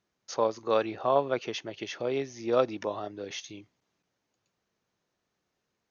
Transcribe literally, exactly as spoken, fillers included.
سازگاریها و کشمکشهای زیادی با هم داشتیم.